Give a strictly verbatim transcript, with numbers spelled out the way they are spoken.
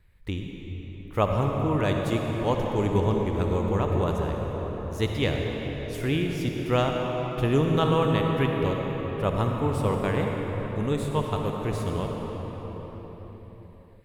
T Travancore ৰাজ্যিক পথ পৰিবহণ বিভাগৰ পৰা পোৱা যায়, যেতিয়া শ্ৰী চিত্ৰা থিৰুন্নালৰ নেতৃত্বত ট্ৰাভাংকোৰ চৰকাৰে ঊনৈশ শ সাতত্ৰিশ চনত